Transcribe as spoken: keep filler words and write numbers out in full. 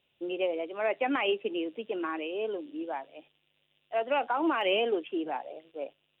မိတယ်လေကျွန်တော်တို့ကျမကြီးရှင်တွေကိုသိချင်ပါတယ်လို့ပြီးပါတယ်အဲ့တော့သူကကောင်းပါတယ်လို့ဖြေပါတယ်ဟုတ်ကဲ့